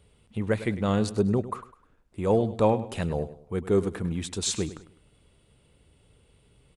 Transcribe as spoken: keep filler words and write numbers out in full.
He recognized the nook, the old dog kennel where Govicum used to sleep.